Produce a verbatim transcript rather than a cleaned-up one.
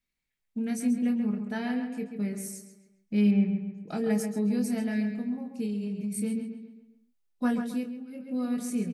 una simple mortal que pues eh, la escogió, o sea, la ven como que dicen, cualquier mujer pudo haber sido,